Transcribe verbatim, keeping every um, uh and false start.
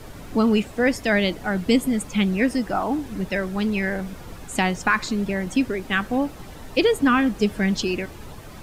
when we first started our business ten years ago with our one year satisfaction guarantee, for example, it is not a differentiator.